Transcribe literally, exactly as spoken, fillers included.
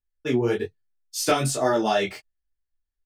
Hollywood, stunts are like